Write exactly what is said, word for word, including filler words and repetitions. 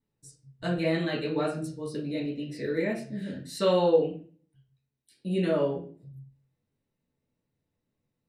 again, like, it wasn't supposed to be anything serious. Mm-hmm. So, you know,